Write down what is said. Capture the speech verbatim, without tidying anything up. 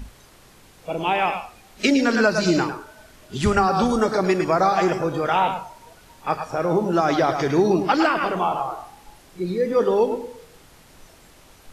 फरमाया इन्नल्लज़ीना युनादूनका मिन वराइल हुजुरात अक्सरुहुम ला याकिलून। अल्लाह फरमा रहा है कि ये जो लोग